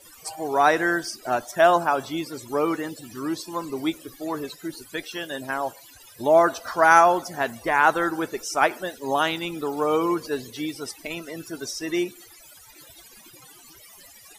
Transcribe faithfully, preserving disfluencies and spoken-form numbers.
Gospel writers uh, tell how Jesus rode into Jerusalem the week before his crucifixion and how large crowds had gathered with excitement lining the roads as Jesus came into the city.